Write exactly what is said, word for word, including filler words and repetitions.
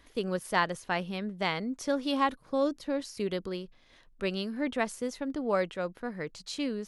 Nothing would satisfy him then till he had clothed her suitably, bringing her dresses from the wardrobe for her to choose.